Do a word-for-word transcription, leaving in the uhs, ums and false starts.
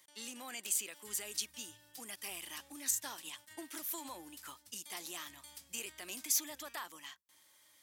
Limone di Siracusa E G P. Una terra, una storia, un profumo unico, italiano, direttamente sulla tua tavola.